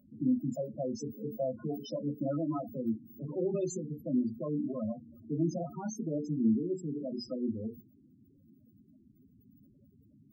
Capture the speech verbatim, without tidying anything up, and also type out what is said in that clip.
You can take place if, if they're caught shot, whatever it might be. If all those sorts of things don't work, the retail has to go to the ability to get a stable